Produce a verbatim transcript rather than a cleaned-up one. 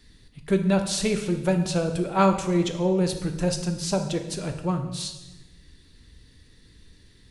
He could not safely venture to outrage all his Protestant subjects at once.